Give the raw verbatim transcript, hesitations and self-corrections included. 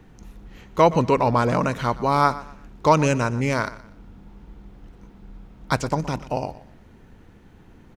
ก็ผลตรวจออกมาแล้วนะครับว่าก้อนเนื้อนั้นเนี่ยอาจจะต้องตัดออก